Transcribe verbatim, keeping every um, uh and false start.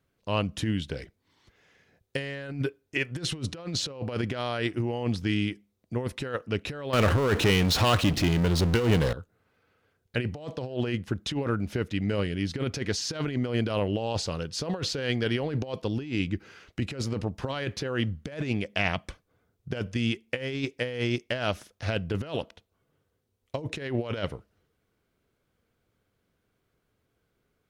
on Tuesday. And it, this was done so by the guy who owns the North Car- the Carolina Hurricanes hockey team and is a billionaire. And he bought the whole league for two hundred fifty million dollars. He's going to take a seventy million dollars loss on it. Some are saying that he only bought the league because of the proprietary betting app that the A A F had developed. Okay, whatever.